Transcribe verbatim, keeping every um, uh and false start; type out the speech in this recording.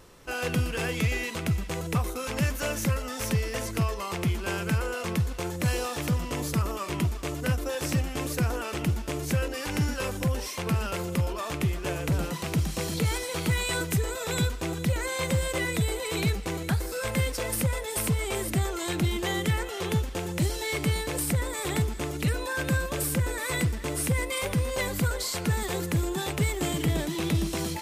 Ürəyim, axı necə sənsiz qala bilərəm. Həyatımsan, nəfəsimsən, səninlə xoşbəxt ola bilərəm. Gəl həyatım, gəl ürəyim, axı necə sənsiz qala bilərəm. Ümidimsən, gümanımsən, səninlə xoşbəxt ola bilərəm.